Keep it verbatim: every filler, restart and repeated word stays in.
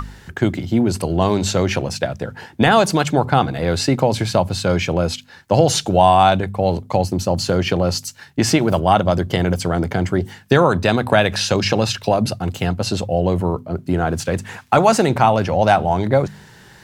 kooky. He was the lone socialist out there. Now it's much more common. A O C calls herself a socialist. The whole squad calls, calls themselves socialists. You see it with a lot of other candidates around the country. There are Democratic socialist clubs on campuses all over the United States. I wasn't in college all that long ago.